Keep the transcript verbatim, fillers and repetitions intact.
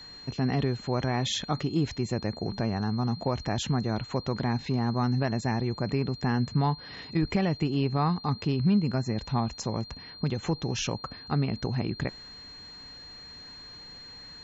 Erőforrás, aki évtizedek óta jelen van a kortárs magyar fotográfiában, vele zárjuk a délutánt ma. Ő Keleti Éva, aki mindig azért harcolt, hogy a fotósok a méltó helyükre